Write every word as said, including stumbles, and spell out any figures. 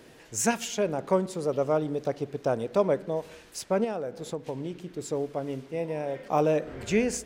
Zawsze na końcu zadawali mi takie pytanie: Tomek, no wspaniale, tu są pomniki, tu są upamiętnienia, ale gdzie jest